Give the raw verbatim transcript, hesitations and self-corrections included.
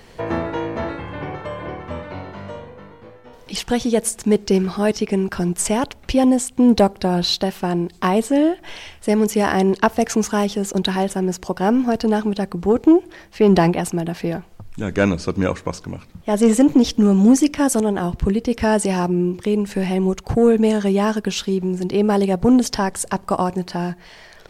Ich spreche jetzt mit dem heutigen Konzertpianisten Doktor Stefan Eisel. Sie haben uns hier ein abwechslungsreiches, unterhaltsames Programm heute Nachmittag geboten. Vielen Dank erstmal dafür. Ja, gerne. Es hat mir auch Spaß gemacht. Ja, Sie sind nicht nur Musiker, sondern auch Politiker. Sie haben Reden für Helmut Kohl mehrere Jahre geschrieben, sind ehemaliger Bundestagsabgeordneter.